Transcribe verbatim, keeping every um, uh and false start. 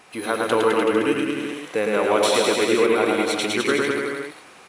If you haven't already rooted, then uh, watch the other video on how to use Gingerbread.